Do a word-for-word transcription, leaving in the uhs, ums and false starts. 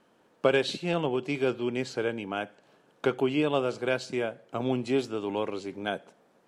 Pareixia la botiga d'un ésser animat que acollia la desgràcia amb un gest de dolor resignat.